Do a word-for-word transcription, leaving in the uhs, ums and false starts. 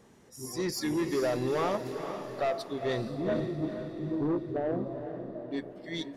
six rue de la Noire, quatre-vingt-dix, deux cents, depuis